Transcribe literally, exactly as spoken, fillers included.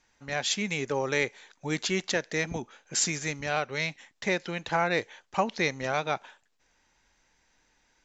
များရှိနေတော့လဲငွေကြေးကျပ်တဲမှုအစီအစဉ်များတွင်ထည့်သွင်းထားတဲ့ဖောက်သည်များက